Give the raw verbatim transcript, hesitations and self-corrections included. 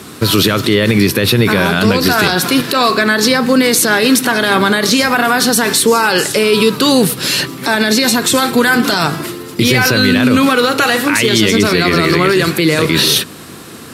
socials que ja n'existeixen i que ah, han d'existir. Totes, TikTok, Energia Ponessa, Instagram, Energia barra baixa sexual, eh, YouTube, Energia Sexual quaranta. I, I sense mirar-ho. I el número de telèfon, sí, això sense mirar-ho, el número ja em pileu.